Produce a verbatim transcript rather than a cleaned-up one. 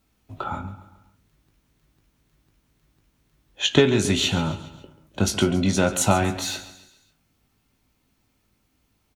kann. Stelle sicher, dass du in dieser Zeit